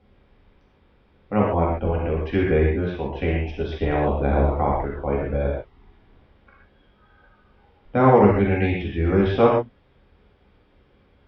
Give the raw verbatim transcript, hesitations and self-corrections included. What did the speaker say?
I don't want the window too big. This will change the scale of the helicopter quite a bit. Now what I'm going to need to do is some